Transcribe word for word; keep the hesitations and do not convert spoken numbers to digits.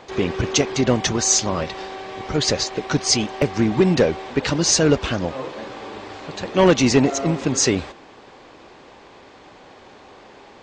being projected onto a slide, a process that could see every window become a solar panel. The technology is in its infancy.